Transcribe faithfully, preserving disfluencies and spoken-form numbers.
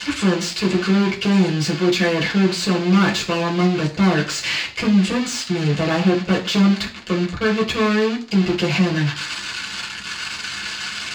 Difference to the great games of which I had heard so much while among the Tharks convinced me that I had but jumped from purgatory into Gehenna.